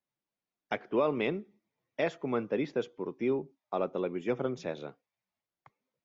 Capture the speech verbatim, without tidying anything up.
Actualment és comentarista esportiu a la televisió francesa.